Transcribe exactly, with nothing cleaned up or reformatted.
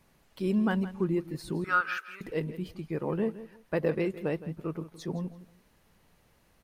Genmanipuliertes Soja spielt eine wichtige Rolle bei der weltweiten Produktion.